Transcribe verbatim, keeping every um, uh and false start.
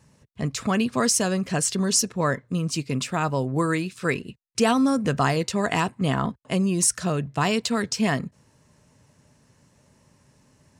And twenty-four seven customer support means you can travel worry-free. Download the Viator app now and use code Viator ten.